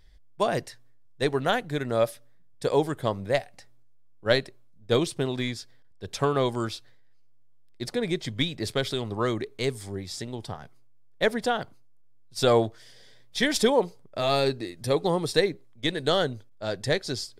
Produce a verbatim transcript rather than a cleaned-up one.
But they were not good enough to overcome that, right? Those penalties, the turnovers, it's going to get you beat, especially on the road, every single time. Every time. So, cheers to them, uh, to Oklahoma State, getting it done. Uh, Texas